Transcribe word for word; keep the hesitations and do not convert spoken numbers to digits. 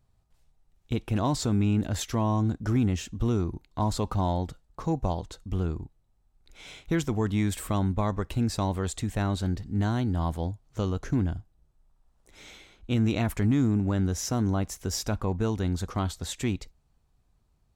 It can also mean a strong greenish blue, also called cobalt blue. Here's the word used from Barbara Kingsolver's two thousand nine novel, The Lacuna. In the afternoon, when the sun lights the stucco buildings across the street,